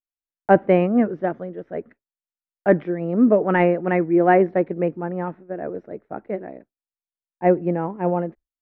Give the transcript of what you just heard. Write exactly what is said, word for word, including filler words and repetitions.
a thing. It was definitely just like a dream. But when I when I realized I could make money off of it, I was like, fuck it. I, I you know, I wanted to